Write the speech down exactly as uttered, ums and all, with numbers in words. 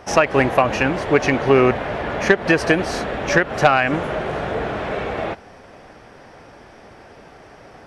Cycling functions, which include trip distance, trip time,